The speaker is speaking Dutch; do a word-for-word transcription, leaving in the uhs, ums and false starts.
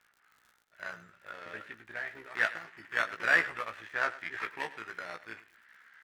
En, uh, een beetje de dreigende associatie. Ja, ja, de dreigende associatie, dat klopt inderdaad. Dus